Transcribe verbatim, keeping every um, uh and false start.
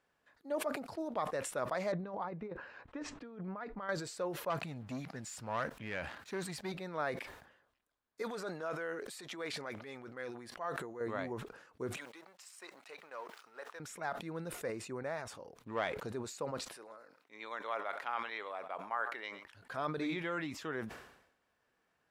No fucking clue about that stuff. I had no idea. This dude, Mike Myers, is so fucking deep and smart. Yeah. Seriously speaking, like, it was another situation like being with Mary Louise Parker where right. you were, where if you didn't sit and take note, let them slap you in the face, you were an asshole. Right. Because there was so much to learn. You learned a lot about comedy, a lot about marketing. Comedy. But you'd already sort of